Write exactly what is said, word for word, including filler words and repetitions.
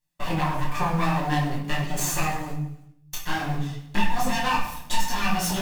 you know, the Cromwell, and then, then his son. Um, but it wasn't enough just to have a sort